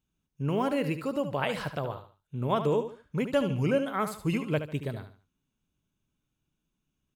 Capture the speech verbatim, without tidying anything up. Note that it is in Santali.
ᱱᱚᱣᱟ ᱨᱮ ᱨᱤᱠᱟᱹ ᱫᱚ ᱵᱟᱭ ᱦᱟᱛᱟᱣᱟ, ᱱᱚᱣᱟ ᱫᱚ ᱢᱤᱫᱴᱟᱝ ᱢᱩᱞᱟᱱ ᱟᱸᱥ ᱦᱩᱭᱩᱜ ᱞᱟᱹᱠᱛᱤ ᱠᱟᱱᱟ ᱾